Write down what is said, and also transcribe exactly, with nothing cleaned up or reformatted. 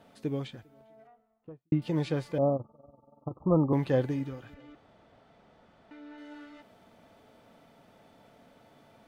باشد. کسی که نشسته حتما گم کرده ای دارد.